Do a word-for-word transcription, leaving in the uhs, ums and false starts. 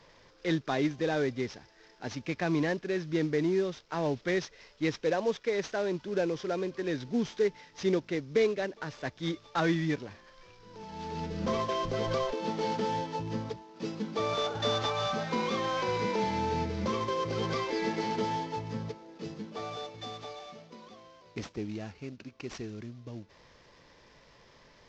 el país de la belleza. Así que caminantes, bienvenidos a Vaupés y esperamos que esta aventura no solamente les guste, sino que vengan hasta aquí a vivirla. Este viaje enriquecedor en Vaupés